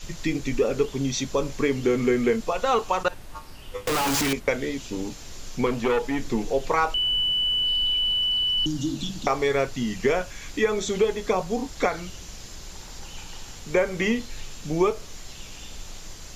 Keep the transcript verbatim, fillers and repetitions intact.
tidak ada penyisipan frame dan lain-lain. Padahal pada menampilkan itu, menjawab itu, operator tunjukin kamera tiga yang sudah dikaburkan dan dibuat